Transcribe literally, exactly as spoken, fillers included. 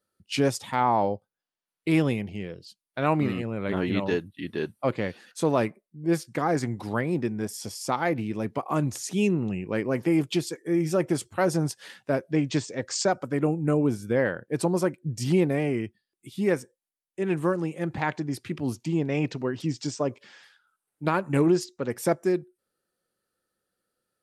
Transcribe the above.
just how alien he is. And I don't mean mm, alien like no, you, you know, did you did okay. So like this guy's ingrained in this society, like but unseemly, like like they've just he's like this presence that they just accept, but they don't know is there. It's almost like D N A. He has inadvertently impacted these people's D N A to where he's just like not noticed but accepted.